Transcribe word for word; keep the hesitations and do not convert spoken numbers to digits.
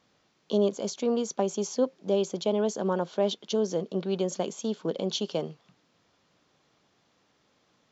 in its extremely spicy soup there is A generous amount of fresh chosen ingredients like seafood and chicken